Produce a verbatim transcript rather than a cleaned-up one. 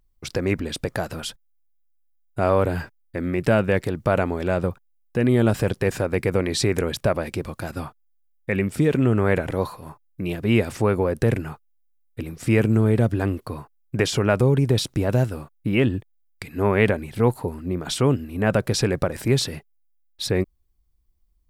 temibles pecados. Ahora, en mitad de aquel páramo helado, tenía la certeza de que don Isidro estaba equivocado. El infierno no era rojo, ni había fuego eterno. El infierno era blanco, desolador y despiadado, y él, que no era ni rojo, ni masón, ni nada que se le pareciese, se